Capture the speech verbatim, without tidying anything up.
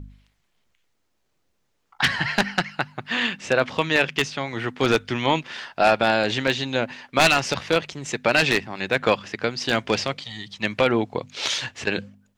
C'est la première question que je pose à tout le monde. Euh, ben, j'imagine mal un surfeur qui ne sait pas nager. On est d'accord. C'est comme si un poisson qui, qui n'aime pas l'eau, quoi. C'est le-